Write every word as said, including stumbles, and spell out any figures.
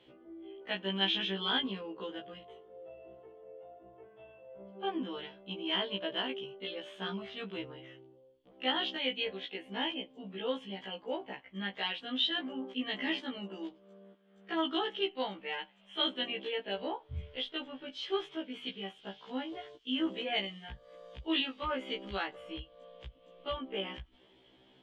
когда наше желание угода быть. Пандора – идеальные подарки для самых любимых. Каждая девушка знает угроз для колготок на каждом шагу и на каждом углу. Колготки Помпеа созданы для того, чтобы вы чувствовали себя спокойно и уверенно в любой ситуации. Помпеа.